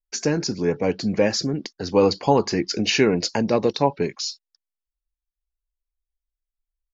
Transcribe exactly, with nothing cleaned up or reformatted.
extensively about investment, as well as politics, insurance, and other topics.